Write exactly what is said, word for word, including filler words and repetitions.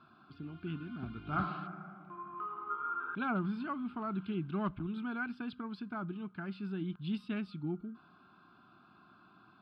você não perder nada, tá? Galera, você já ouviu falar do Keydrop? Um dos melhores sites para você estar tá abrindo caixas aí de C S G O com